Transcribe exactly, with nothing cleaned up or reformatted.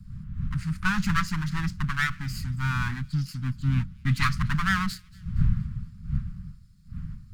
В у вас є можливість подаватись в якісь, які ю ті ес не подавалось.